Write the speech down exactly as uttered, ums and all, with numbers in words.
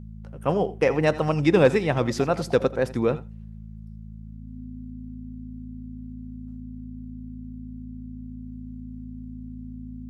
Kamu kayak punya teman gitu nggak sih yang habis sunat terus dapat P S dua?